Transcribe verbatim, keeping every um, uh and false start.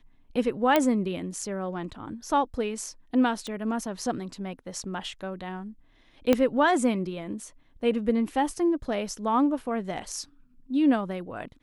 If it was Indians, Cyril went on, salt, please, and mustard. I must have something to make this mush go down. If it was Indians, they'd have been infesting the place long before this. You know they would.